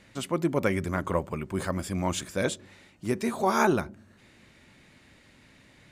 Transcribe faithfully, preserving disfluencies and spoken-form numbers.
Θα σας πω τίποτα για την Ακρόπολη που είχαμε θυμώσει χθες, γιατί έχω άλλα.